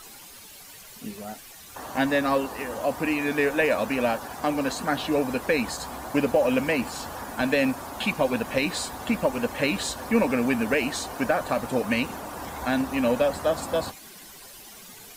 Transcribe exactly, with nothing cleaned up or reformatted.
He's like, and then I'll I'll put it in a lyric later. I'll be like, I'm gonna smash you over the face with a bottle of mace, and then keep up with the pace, keep up with the pace. You're not gonna win the race with that type of talk, mate. And you know, that's that's that's.